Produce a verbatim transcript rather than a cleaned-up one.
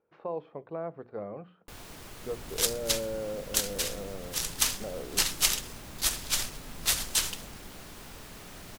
Vals van Klaver trouwens. Dat, uh, uh, nou,